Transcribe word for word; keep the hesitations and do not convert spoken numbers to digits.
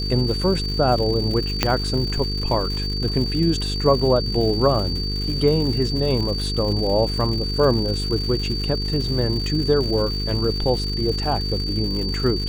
In the first battle in which Jackson took part, the confused struggle at Bull Run, he gained his name of Stonewall from the firmness with which he kept his men to their work and repulsed the attack of the Union troops.